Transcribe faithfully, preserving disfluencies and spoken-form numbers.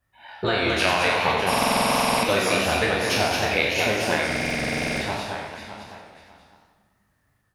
例如在行業對市場的長期趨勢。